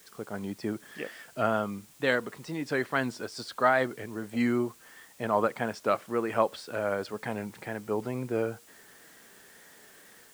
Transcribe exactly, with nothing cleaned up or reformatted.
Just click on YouTube yep. um, there. But continue to tell your friends, uh, subscribe and review and all that kind of stuff really helps uh, as we're kind of kind of building the